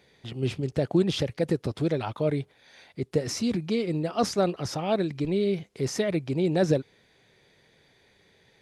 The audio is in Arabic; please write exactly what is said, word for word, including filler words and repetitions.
مش من تكوين الشركات التطوير العقاري. التأثير جه ان اصلا اسعار الجنيه، سعر الجنيه نزل